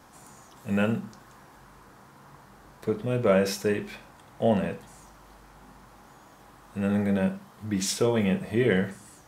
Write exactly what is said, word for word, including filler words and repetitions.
and then put my bias tape on it, and then I'm gonna be sewing it here